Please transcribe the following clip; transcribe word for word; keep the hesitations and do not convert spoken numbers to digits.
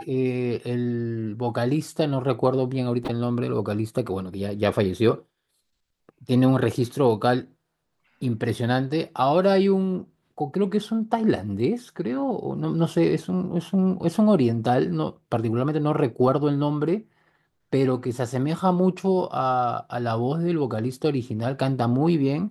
eh, el vocalista, no recuerdo bien ahorita el nombre del vocalista, que bueno, que ya, ya falleció, tiene un registro vocal impresionante. Ahora hay un, co- creo que es un tailandés, creo, o no, no sé, es un, es un, es un oriental, no, particularmente no recuerdo el nombre, pero que se asemeja mucho a, a la voz del vocalista original, canta muy bien